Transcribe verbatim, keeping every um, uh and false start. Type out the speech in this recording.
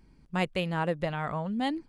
Might they not have been our own men?